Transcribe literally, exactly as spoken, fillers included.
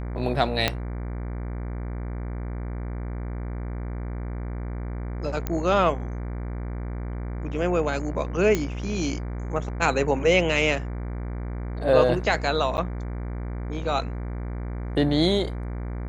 มึงทำไงแล้วกูก็กูจะไม่โวยวายกูบอกเฮ้ยพี่มาสาดใส่ผมได้ยังไงอ่ะเรารู้จักกันเหรอนี่ก่อนทีนี้